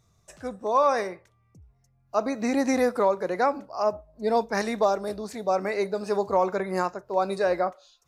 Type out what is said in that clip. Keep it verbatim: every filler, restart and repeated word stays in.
Good boy. अभी धीरे धीरे क्रॉल करेगा। अब यू नो पहली बार में, दूसरी बार में एकदम से वो क्रॉल करके यहाँ तक तो आ नहीं जाएगा।